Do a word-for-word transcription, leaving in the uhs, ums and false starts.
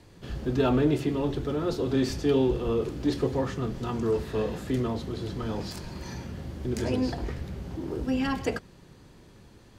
that there are many female entrepreneurs, or there is still a disproportionate number of uh, females versus males in the business? I mean, we have to